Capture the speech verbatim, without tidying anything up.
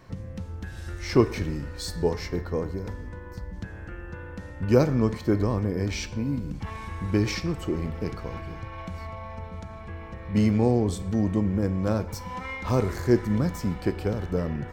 شکریست با شکایت. گر نکته‌دان عشقی بشنو تو این حکایت. بیمزد بود و منت هر خدمتی که کردم،